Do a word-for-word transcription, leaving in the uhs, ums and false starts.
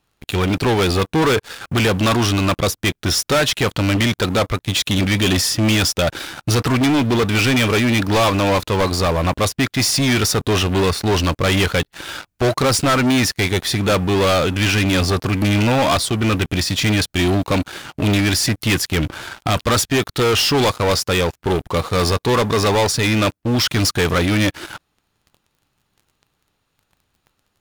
Километровые заторы были обнаружены на проспекте Стачки. Автомобили тогда практически не двигались с места. Затруднено было движение в районе главного автовокзала. На проспекте Сиверса тоже было сложно проехать. По Красноармейской, как всегда, было движение затруднено, особенно до пересечения с переулком Университетским. А проспект Шолохова стоял в пробках. Затор образовался и на Пушкинской в районе